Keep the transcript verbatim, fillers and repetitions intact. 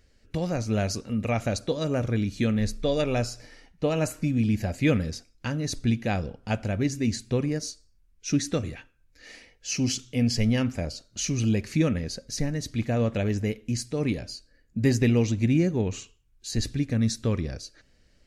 Todas las razas, todas las religiones, todas las, todas las civilizaciones han explicado a través de historias su historia. Sus enseñanzas, sus lecciones se han explicado a través de historias. Desde los griegos se explican historias.